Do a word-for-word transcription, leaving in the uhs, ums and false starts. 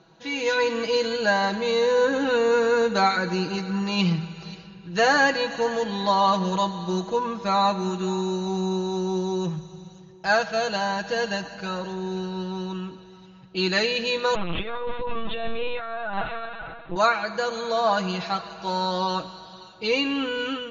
شفيع إلا من بعد إذنه ذلكم الله ربكم فاعبدوه أفلا تذكرون إليه مرجعكم جميعا وعد الله حقا إن